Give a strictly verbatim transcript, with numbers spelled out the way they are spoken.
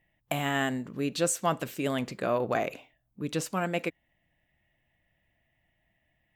and we just want the feeling to go away. We just want to make a